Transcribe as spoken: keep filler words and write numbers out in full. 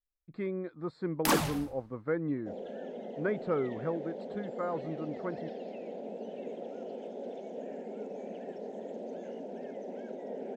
Making the symbolism of the venue. NATO held its two thousand twenty